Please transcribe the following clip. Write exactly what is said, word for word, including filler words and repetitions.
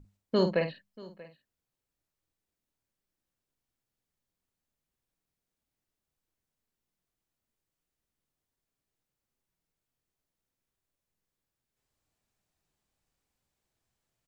Súper, súper.